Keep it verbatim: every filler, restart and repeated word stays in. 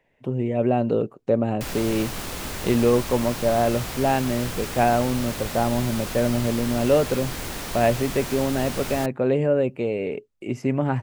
tus días hablando de temas así y luego como que dar los planes de cada uno, tratábamos de meternos el uno al otro. Para decirte que hubo una época en el colegio de que hicimos